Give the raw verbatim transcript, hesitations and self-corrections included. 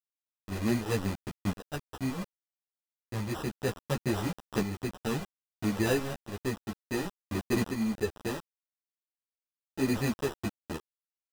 Les mêmes inquiétudes actives, un des secteurs stratégiques comme les secteurs, les gaz, la sécurité, les télécommunications et les infrastructures.